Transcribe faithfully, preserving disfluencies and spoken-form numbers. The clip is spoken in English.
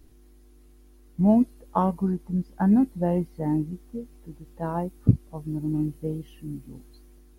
Most algorithms are not very sensitive to the type of normalization used.